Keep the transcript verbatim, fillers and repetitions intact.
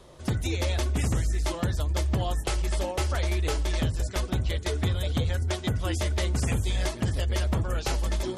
Yeah, his mercy stories on the walls like he's so afraid. And he has this complicated feeling he has been displacing things. Empty has been stepping up for herself with doom